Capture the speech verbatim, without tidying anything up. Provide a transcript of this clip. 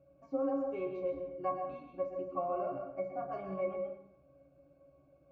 Una sola specie, la P. versicolor, è stata rinvenuta